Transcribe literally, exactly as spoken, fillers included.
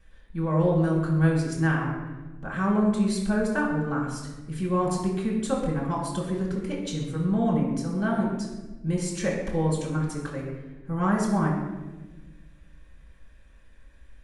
You are all milk and roses now, but how long do you suppose that will last if you are to be cooped up in a hot, stuffy little kitchen from morning till night? Miss Tripp paused dramatically, her eyes wide.